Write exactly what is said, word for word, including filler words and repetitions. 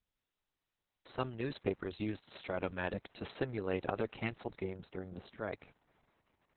Some newspapers used Strat-O-Matic to simulate other canceled games during the strike.